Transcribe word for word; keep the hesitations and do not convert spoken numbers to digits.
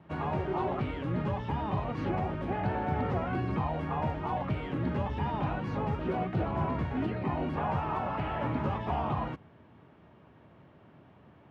Out, out in the heart. Out, out, out in the heart. Out, out, out in the heart.